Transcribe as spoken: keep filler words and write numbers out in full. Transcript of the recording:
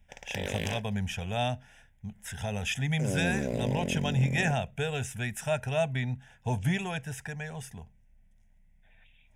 שהיא חברה בממשלה, צריכה להשלים עם זה, למרות שמנהיגיה, פרס ויצחק רבין, הובילו את הסכמי אוסלו.